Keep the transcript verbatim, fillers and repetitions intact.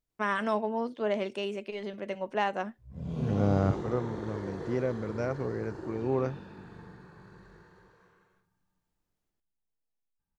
Ah, no, como tú eres el que dice que yo siempre tengo plata. Ah, pero no es mentira, en verdad, solo que eres culo dura.